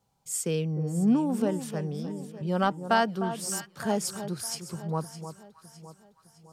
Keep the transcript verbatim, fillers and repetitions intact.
C'est une nouvelle famille. Il n'y en a pas de presque d'aussi pour moi.